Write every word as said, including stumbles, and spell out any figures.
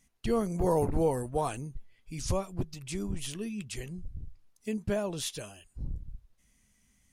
During World War One, he fought with the Jewish Legion in Palestine.